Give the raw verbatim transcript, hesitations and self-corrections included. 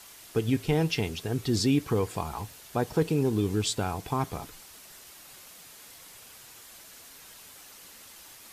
but you can change them to Z profile by clicking the louver style pop-up.